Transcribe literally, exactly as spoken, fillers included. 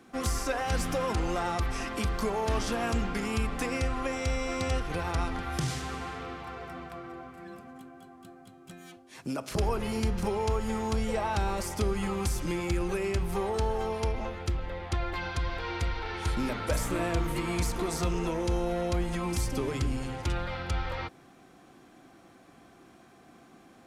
Усе здолав і кожен бій ти виграв. На полі бою я стою сміливо, небесне військо за мною стоїть.